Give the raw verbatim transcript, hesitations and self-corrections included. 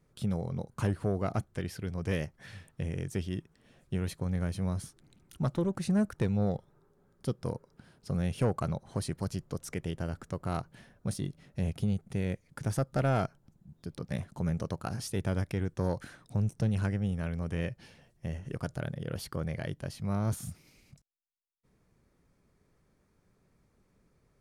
機能の開放があったりするので、えー、ぜひよろしくお願いします。まあ、登録しなくてもちょっとその、ね、評価の星ポチッとつけていただくとか、もし、えー、気に入ってくださったらちょっとねコメントとかしていただけると本当に励みになるので、えー、よかったらねよろしくお願いいたします。